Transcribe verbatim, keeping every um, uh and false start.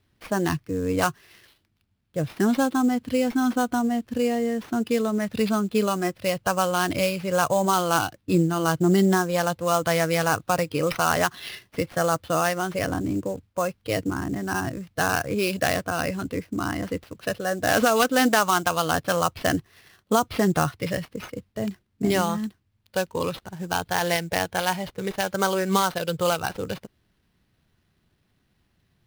näkyy. Ja jos se on sata metriä, se on sata metriä, ja jos on kilometri, se on kilometri. Että tavallaan ei sillä omalla innolla, että no mennään vielä tuolta ja vielä pari kilsaa, ja sitten se lapsi on aivan siellä niin kuin poikki, että mä en enää yhtään hiihdä, ja tää on ihan tyhmää, ja sitten sukset lentää, ja sauvat lentää vaan tavallaan, että sen lapsen, lapsen tahtisesti sitten mennään. Joo, toi kuulostaa hyvältä ja lempeältä lähestymiseltä. Mä luin Maaseudun tulevaisuudesta